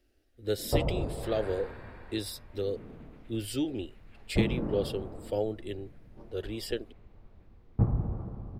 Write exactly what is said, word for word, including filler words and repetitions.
The city flower is the Uzumi cherry blossom found in the recent